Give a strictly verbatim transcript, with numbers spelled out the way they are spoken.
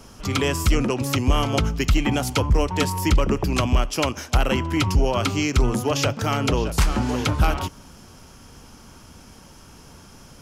Sio ndo msimamo, the killing us for protest, si bado tuna machon. R I P to our heroes, washa candles. Haki